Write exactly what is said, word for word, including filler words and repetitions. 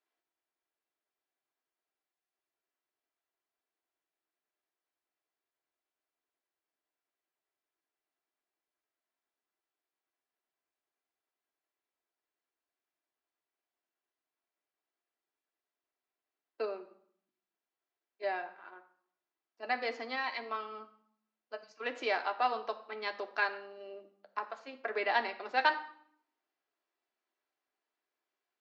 Betul. Iya, heeh. Karena biasanya emang lebih sulit sih ya, apa, untuk menyatukan, apa sih, perbedaan ya, maksudnya kan